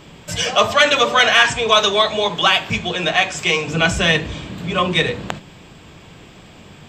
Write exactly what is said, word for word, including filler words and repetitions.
A friend of a friend asked me why there weren't more black people in the X Games, and I said, you don't get it.